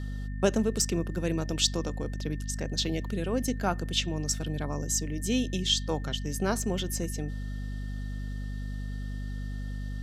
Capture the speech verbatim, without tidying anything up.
В этом выпуске мы поговорим о том, что такое потребительское отношение к природе, как и почему оно сформировалось у людей и что каждый из нас может с этим